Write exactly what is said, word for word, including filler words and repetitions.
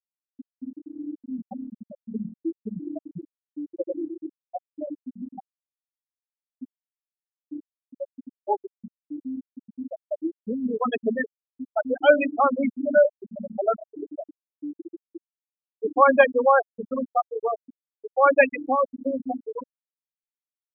You want to commit, but the only time we can do it is when the love is done. You find out your wife is doing something wrong. You find out your partner is doing something wrong.